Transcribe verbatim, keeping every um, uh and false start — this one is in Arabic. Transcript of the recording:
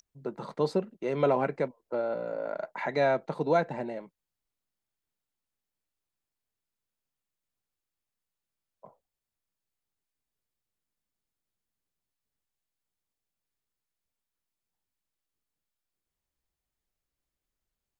بتختصر، يا اما لو هركب آه، حاجه بتاخد وقت هنام.